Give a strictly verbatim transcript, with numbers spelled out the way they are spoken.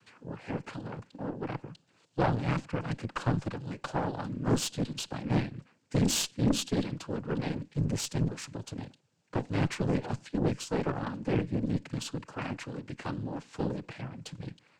One after I could confidently call on most students by name, these new students would remain indistinguishable to me. But naturally, a few weeks later on, their uniqueness would gradually become more fully apparent to me,